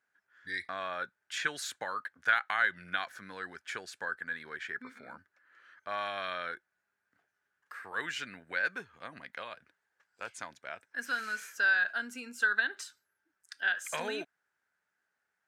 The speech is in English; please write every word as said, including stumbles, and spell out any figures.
Yeah. Uh, Chill Spark. That I'm not familiar with Chill Spark in any way, shape, or mm-hmm. form. Uh, Corrosion Web. Oh my god, that sounds bad. This one was uh, Unseen Servant. Uh, Sleep. Oh.